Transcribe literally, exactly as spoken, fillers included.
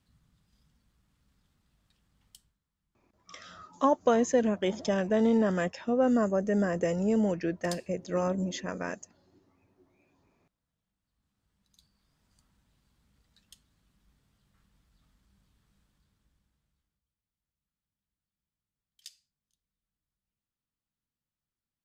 آب باعث رقیق کردن نمک‌ها و مواد معدنی موجود در ادرار می‌شود.